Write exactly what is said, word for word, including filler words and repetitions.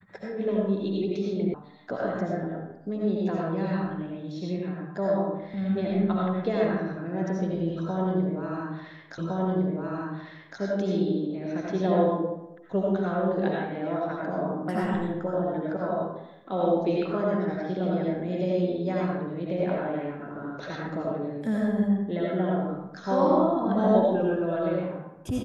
คือเรามีอีกวิธีหนึ่งก็อาจจะแบบไม่มีเตาย่างอะไรอย่างนี้ใช่ไหมคะก็อืเนี่ยเอามทุกอย่างค่ะไม่ว่าจะเป็นเบคอนหรือว่าข้าวหรือว่าข้าวจี่เนี่ยค่ะที่เราคลุกเคล้าหรืออะไรแล้วอะค่ะก็เอามาปั้นเป็นค่ะก้อนแล้วก็เอาเบคอนนะคะที่เรายังไม่ได้ย่างหรือไม่ได้เอาอะไรอะค่ะมาพันก่อนเลยเออแล้วเราเข้าอ๋อหม้ออบลมร้อนเลยค่ะที่